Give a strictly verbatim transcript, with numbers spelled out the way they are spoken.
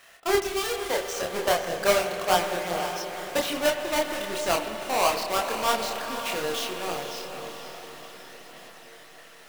"Oh, it's like this," said Rebecca, going to climb her glass, but she recollected herself and paused like a modest creature as she was.